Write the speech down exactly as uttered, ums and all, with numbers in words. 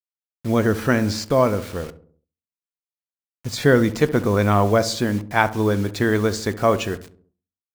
and what her friends thought of her. It's fairly typical in our Western, affluent, materialistic culture